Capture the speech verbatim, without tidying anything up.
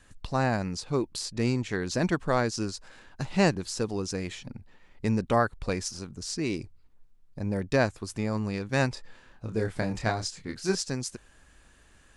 plans, hopes, dangers, enterprises ahead of civilization in the dark places of the sea, and their death was the only event of their fantastic existence